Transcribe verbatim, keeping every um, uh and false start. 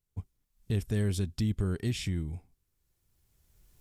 if there's a deeper issue